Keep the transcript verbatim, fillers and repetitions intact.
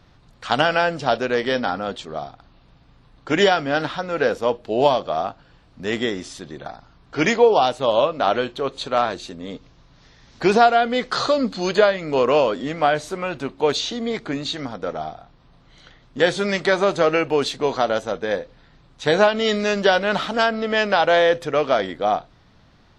가난한 자들에게 나눠주라. 그리하면 하늘에서 보화가 내게 있으리라. 그리고 와서 나를 쫓으라 하시니 그 사람이 큰 부자인 거로 이 말씀을 듣고 심히 근심하더라. 예수님께서 저를 보시고 가라사대 재산이 있는 자는 하나님의 나라에 들어가기가